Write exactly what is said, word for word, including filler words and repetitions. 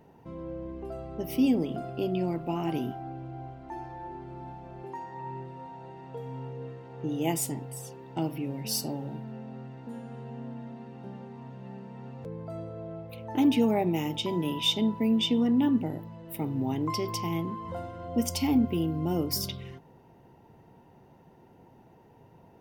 the feeling in your body, the essence of your soul. And your imagination brings you a number from one to ten, with ten being most